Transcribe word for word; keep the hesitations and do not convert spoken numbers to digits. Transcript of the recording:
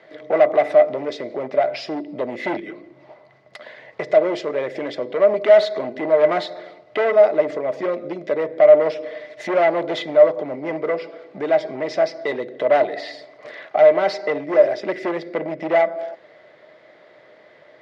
o la plaza donde se encuentra su domicilio. Esta web sobre elecciones autonómicas contiene además toda la información de interés para los ciudadanos designados como miembros de las mesas electorales. Además, el día de las elecciones permitirá